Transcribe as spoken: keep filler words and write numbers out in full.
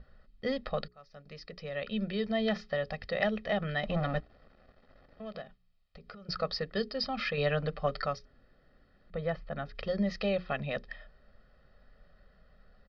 I podcasten diskuterar inbjudna gäster ett aktuellt ämne inom ett område. Det kunskapsutbyte som sker under podcast på gästernas kliniska erfarenhet